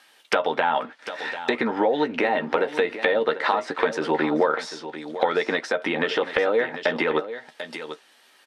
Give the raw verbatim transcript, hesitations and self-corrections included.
double down. They can roll again, but if they fail, the consequences will be worse. Or they can accept the initial failure and deal with